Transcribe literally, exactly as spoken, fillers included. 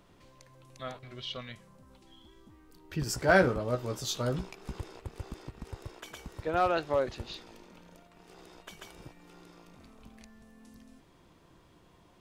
Na, du bist Johnny. Pete ist geil, oder was? Wolltest du schreiben? Genau das wollte ich.